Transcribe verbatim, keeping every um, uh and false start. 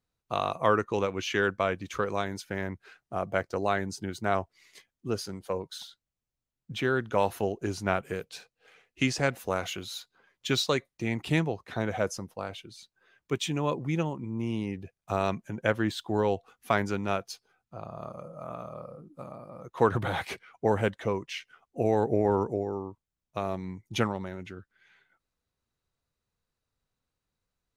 uh, article that was shared by a Detroit Lions fan uh, back to Lions News Now. Listen, folks, Jared Goff is not it. He's had flashes, just like Dan Campbell kind of had some flashes. But you know what? We don't need um, an every squirrel finds a nut uh, uh, uh, quarterback or head coach or or or um, general manager.